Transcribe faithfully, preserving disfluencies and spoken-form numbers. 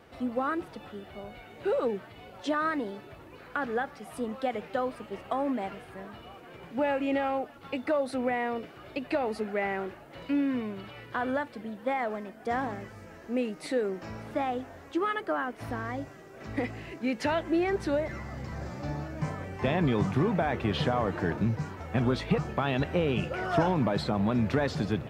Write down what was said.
He wants to people. Who? Johnny. I'd love to see him get a dose of his own medicine. Well, you know, it goes around, it goes around. Mmm, I'd love to be there when it does. Me too. Say, do you want to go outside? You talked me into it. Daniel drew back his shower curtain and was hit by an egg thrown by someone dressed as a